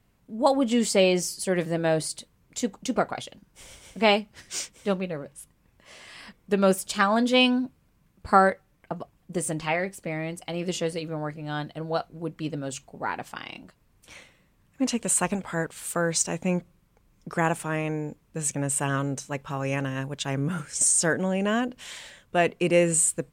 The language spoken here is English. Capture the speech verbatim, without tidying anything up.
what would you say is sort of the most, two, two-part question, okay? Don't be nervous. The most challenging part of this entire experience, any of the shows that you've been working on, and what would be the most gratifying? I'm going to take the second part first. I think gratifying, this is going to sound like Pollyanna, which I'm most certainly not, but it is the